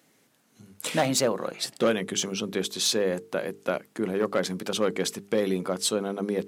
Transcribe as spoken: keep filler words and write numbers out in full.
näihin seuroihin? Toinen kysymys on tietysti se, että, että kyllähän jokaisen pitäisi oikeasti peiliin katsoen aina miettiä,